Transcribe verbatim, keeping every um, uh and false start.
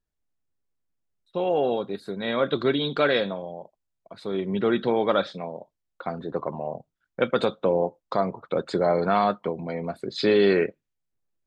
そうですね。割とグリーンカレーの、そういう緑唐辛子の感じとかも、やっぱちょっと韓国とは違うなと思いますし、